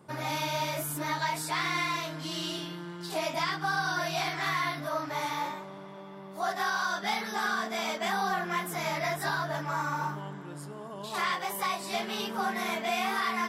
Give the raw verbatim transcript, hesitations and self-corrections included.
اسم قشنگی که دوای مردمه، خدا برداده به حرمت رضا به ما، کعبه سجده میکنه به حرم